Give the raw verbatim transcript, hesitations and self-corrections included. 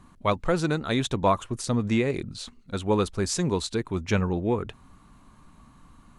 While president, I used to box with some of the aides, as well as play single stick with General Wood.